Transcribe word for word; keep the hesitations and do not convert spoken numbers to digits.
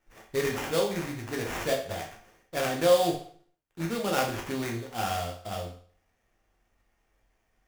It is so easy to get a setback. And I know even when I was doing uh, uh,